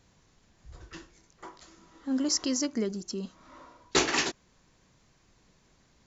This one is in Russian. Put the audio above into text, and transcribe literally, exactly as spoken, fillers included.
английский язык для детей